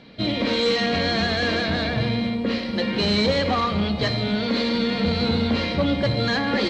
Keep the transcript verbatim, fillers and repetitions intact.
Nực kế bon chặt không kích nái